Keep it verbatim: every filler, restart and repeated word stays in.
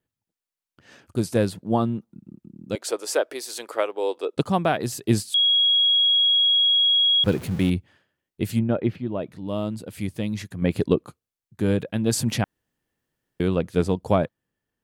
Because there's one, like, so the set piece is incredible. The the combat is is, but it can be, if you know, if you like learn a few things, you can make it look good. And there's some challenges, like there's all quite